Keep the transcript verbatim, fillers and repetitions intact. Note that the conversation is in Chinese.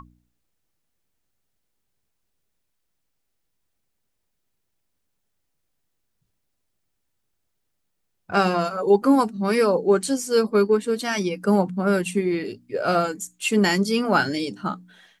呃，我跟我朋友，我这次回国休假也跟我朋友去，呃，去南京玩了一趟。